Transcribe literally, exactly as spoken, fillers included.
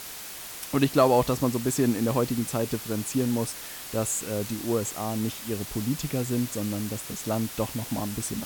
Und ich glaube auch, dass man so ein bisschen in der heutigen Zeit differenzieren muss, dass äh, die U S A nicht ihre Politiker sind, sondern dass das Land doch nochmal ein bisschen